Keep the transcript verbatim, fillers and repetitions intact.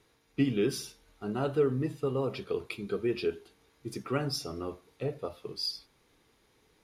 Belus, another mythological king of Egypt, is the grandson of Epaphus.